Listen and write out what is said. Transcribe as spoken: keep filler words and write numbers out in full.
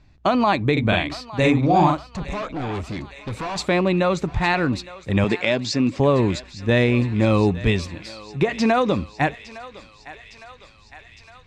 Unlike big banks, they want to partner with you. The Frost family knows the patterns. They know the ebbs and flows. They know business. Get to know them at